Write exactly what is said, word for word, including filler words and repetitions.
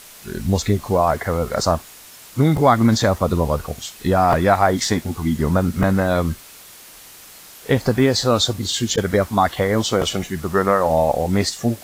øh, måske kunne, kan, altså, nogen kunne argumentere for, at det var rødt kors. Jeg, jeg har ikke set den på video, men, men øh, efter det, så, så synes jeg, det bliver for meget kaos, så jeg synes, vi begynder at, at miste fokus